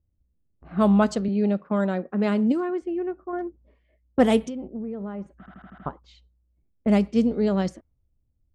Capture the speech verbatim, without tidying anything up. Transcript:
how much of a unicorn I, I mean, I knew I was a unicorn, but I didn't realize how much. And I didn't realize